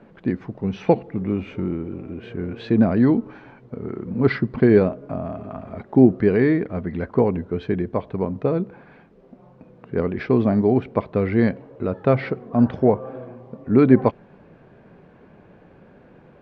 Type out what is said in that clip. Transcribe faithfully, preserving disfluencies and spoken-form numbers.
Écoutez, il faut qu'on sorte de ce, ce scénario. Euh, moi, je suis prêt à, à, à coopérer avec l'accord du conseil départemental. C'est-à-dire les choses, en gros, se partager la tâche en trois. Le département